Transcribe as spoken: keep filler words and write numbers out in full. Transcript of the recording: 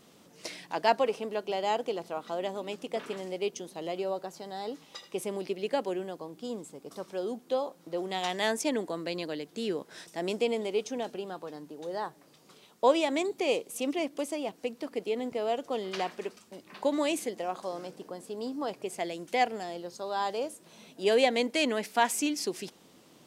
Acá, por ejemplo, aclarar que las trabajadoras domésticas tienen derecho a un salario vacacional que se multiplica por uno coma quince, que esto es producto de una ganancia en un convenio colectivo. También tienen derecho a una prima por antigüedad. Obviamente, siempre después hay aspectos que tienen que ver con la, cómo es el trabajo doméstico en sí mismo, es que es a la interna de los hogares y obviamente no es fácil su fiscalía.